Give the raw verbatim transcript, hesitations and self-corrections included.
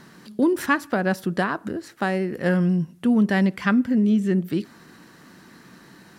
Unfassbar, dass du da bist, weil ähm, du und deine Company sind weg.